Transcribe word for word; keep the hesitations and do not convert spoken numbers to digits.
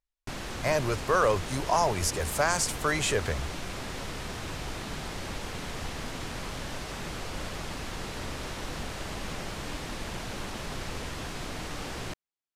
And with Burrow, you always get fast, free shipping.